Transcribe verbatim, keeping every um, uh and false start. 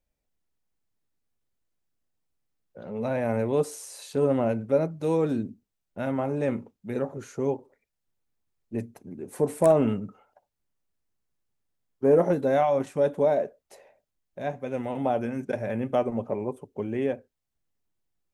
والله يعني بص، الشغل مع البنات دول، انا يا معلم بيروحوا الشغل فور فن، بيروحوا يضيعوا شوية وقت، اه بدل ما هم قاعدين زهقانين بعد ما خلصوا الكلية.